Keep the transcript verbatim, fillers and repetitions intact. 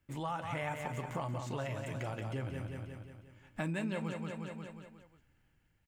Lot half of the promised land that God had given him. And then there was